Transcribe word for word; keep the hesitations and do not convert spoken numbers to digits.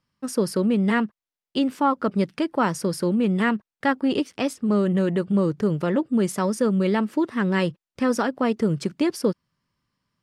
Xổ số miền Nam. Info cập nhật kết quả xổ số miền Nam. ca quy ích ét em en được mở thưởng vào lúc mười sáu giờ mười lăm phút hàng ngày. Theo dõi quay thưởng trực tiếp xổ